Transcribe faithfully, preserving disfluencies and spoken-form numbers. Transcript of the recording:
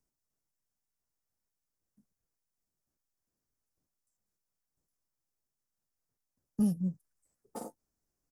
うんうん。